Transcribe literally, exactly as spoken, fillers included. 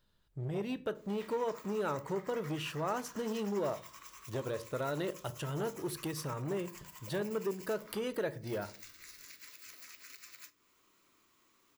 मेरी पत्नी को अपनी आँखों पर विश्वास नहीं हुआ जब रेस्तरां ने अचानक उसके सामने जन्मदिन का केक रख दिया।